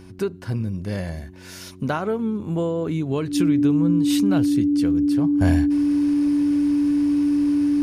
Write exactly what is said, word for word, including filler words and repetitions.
듯 했는데 나름 뭐 이 월츠 리듬은 신날 수 있죠. 그렇죠? 네.